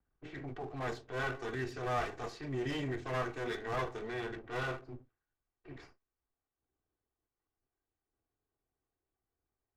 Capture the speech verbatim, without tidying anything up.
fica um pouco mais perto ali, sei lá, Itacimirim, me falaram que é legal também ali perto.